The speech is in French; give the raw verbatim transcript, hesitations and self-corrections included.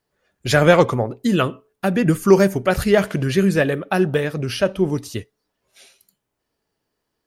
Gervais recommande Hilin, abbé de Floreffe au patriarche de Jérusalem Albert de Château-Vautier.